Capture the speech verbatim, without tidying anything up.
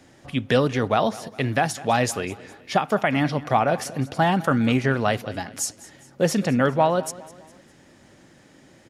You build your wealth, invest wisely, shop for financial products, and plan for major life events. Listen to NerdWallet's